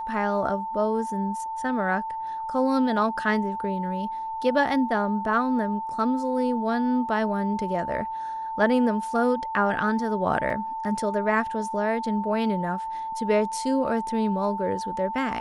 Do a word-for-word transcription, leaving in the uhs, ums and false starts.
pile of boughs and samarak, column and all kinds of greenery, Gibba and Thumb bound them clumsily one by one together, letting them float out onto the water, until the raft was large and buoyant enough to bear two or three mulgars with their bags.